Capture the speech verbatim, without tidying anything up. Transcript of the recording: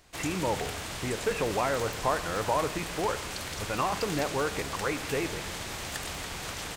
T-Mobile, the official wireless partner of Odyssey Sports, with an awesome network and great savings.